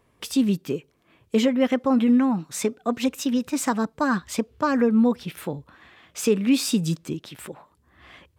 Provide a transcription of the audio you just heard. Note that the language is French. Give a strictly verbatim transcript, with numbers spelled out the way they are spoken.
Objectivité. Et je lui ai répondu non, c'est, objectivité, ça ne va pas. Ce n'est pas le mot qu'il faut. C'est lucidité qu'il faut.